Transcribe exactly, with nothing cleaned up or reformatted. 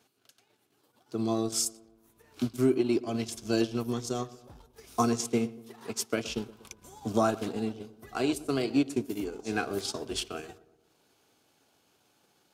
the most brutally honest version of myself. Honesty, expression, vibe and energy. I used to make YouTube videos and that was soul destroying.